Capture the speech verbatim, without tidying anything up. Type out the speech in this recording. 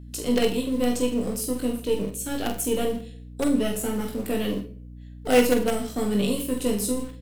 in der gegenwärtigen und zukünftigen Zeitabzählern unwirksam machen können. Ayatollah Khamenei fügte hinzu,